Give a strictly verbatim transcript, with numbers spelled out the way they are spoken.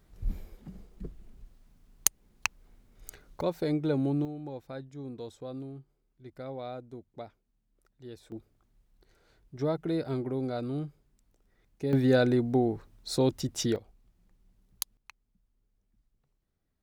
Ko fengle munu mo faju ndoswanu likawa dukpa yesu juakle angronganu ke vialebo so titio.